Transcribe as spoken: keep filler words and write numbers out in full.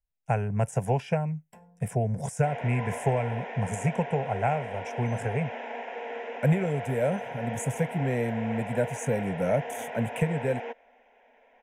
על מצבו שם, איפה הוא מוחזק, מי בפועל מחזיק אותו, עליו ועל שבויים אחרים? אני לא יודע, אני בספק אם מדינת ישראל יודעת, אני כן יודע...